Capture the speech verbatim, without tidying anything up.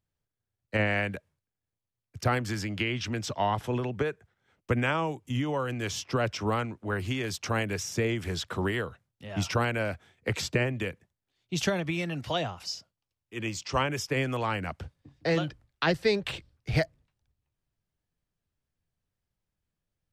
And at times his engagement's off a little bit. But now you are in this stretch run where he is trying to save his career. Yeah. He's trying to extend it. He's trying to be in in playoffs. And he's trying to stay in the lineup. And Let- I think... He-